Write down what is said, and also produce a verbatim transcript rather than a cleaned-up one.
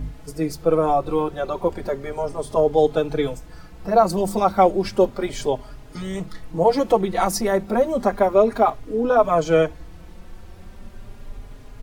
z prvého a druhého dňa dokopy, tak by možno z toho bol ten triumf. Teraz vo Flachau už to prišlo. Mm, môže to byť asi aj pre ňu taká veľká úľava, že